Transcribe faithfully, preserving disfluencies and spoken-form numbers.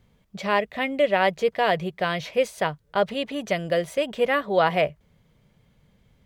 झारखंड राज्य का अधिकांश हिस्सा अभी भी जंगल से घिरा हुआ है।